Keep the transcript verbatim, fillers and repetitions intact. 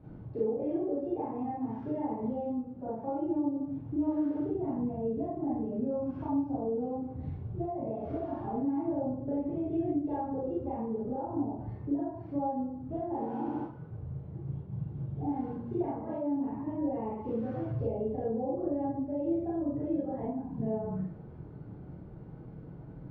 Chủ yếu của chiếc đàn em mặc với là game và phối nhung. Nhung của chiếc đàn này rất là mịn luôn, không xù luôn, rất là đẹp, rất là thoải mái luôn. Bên phía phía bên trong của chiếc đàn được lót một lớp phơn rất là mát. À, chiếc đàn của em đang mặc là dành cho các chị từ bốn mươi lăm ki lô gam đến sáu mươi ki lô gam đều có thể mặc được.